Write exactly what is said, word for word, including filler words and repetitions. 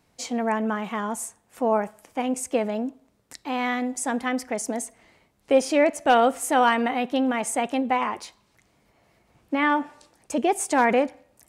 around my house for Thanksgiving and sometimes Christmas. This year it's both, so I'm making my second batch. Now, to get started,